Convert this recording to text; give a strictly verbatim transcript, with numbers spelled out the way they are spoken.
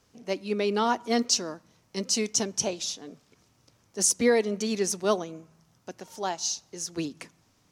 that you may not enter into temptation. The spirit indeed is willing, but the flesh is weak.